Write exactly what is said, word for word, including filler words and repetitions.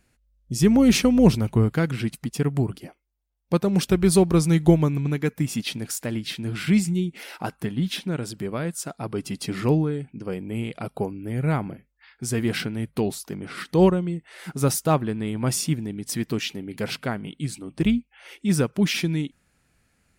Зимой еще можно кое-как жить в Петербурге, потому что безобразный гомон многотысячных столичных жизней отлично разбивается об эти тяжелые двойные оконные рамы, завешенные толстыми шторами, заставленные массивными цветочными горшками изнутри и запущенные